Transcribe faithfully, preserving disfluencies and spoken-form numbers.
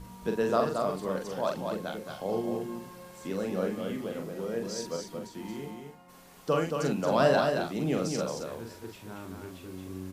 But there's other times where it's hot and you get that cold feeling over you when a word is spoken to you. Don't deny that within yourself.